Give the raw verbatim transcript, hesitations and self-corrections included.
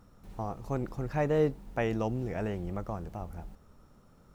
อ๋อคนคนไข้ได้ไปล้มหรืออะไรอย่างนี้มาก่อนหรือเปล่าครับ